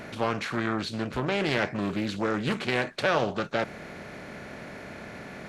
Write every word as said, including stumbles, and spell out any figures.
Von Trier's Nymphomaniac movies, where you can't tell that that